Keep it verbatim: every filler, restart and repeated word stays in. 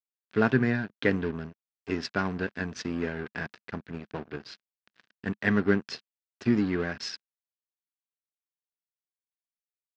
Vladimir Gendelman is founder and C E O at Company Folders, an emigrant to the U S